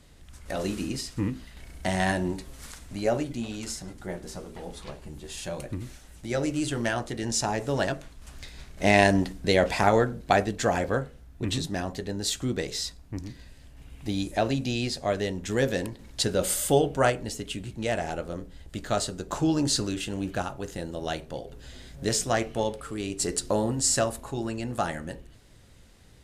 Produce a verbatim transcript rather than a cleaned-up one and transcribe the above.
L E Ds, mm-hmm. and the L E Ds, let me grab this other bulb so I can just show it. Mm-hmm. The L E Ds are mounted inside the lamp, and they are powered by the driver, which mm-hmm. is mounted in the screw base. Mm-hmm. The L E Ds are then driven to the full brightness that you can get out of them because of the cooling solution we've got within the light bulb. This light bulb creates its own self-cooling environment.